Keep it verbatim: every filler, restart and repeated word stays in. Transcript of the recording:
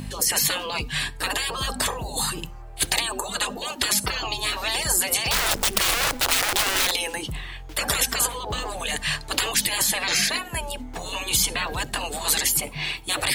со мной, когда я была крохой. В три года он таскал меня в лес за деревьями. Так рассказывала бабуля, потому что я совершенно не помню себя в этом возрасте. Я